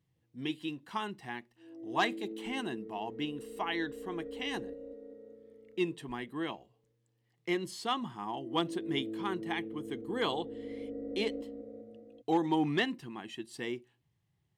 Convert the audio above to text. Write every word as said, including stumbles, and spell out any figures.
making contact like a cannonball being fired from a cannon into my grill. And somehow, once it made contact with the grill, it, or momentum I should say,